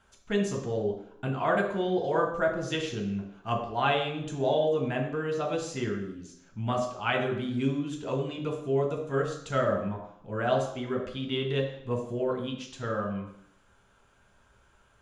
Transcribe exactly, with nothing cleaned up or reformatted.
Principle, an article or preposition applying to all the members of a series, must either be used only before the first term, or else be repeated before each term.